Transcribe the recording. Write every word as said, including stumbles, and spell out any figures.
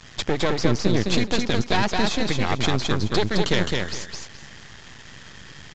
to pick up some of your cheapest and fastest shipping options from different carriers.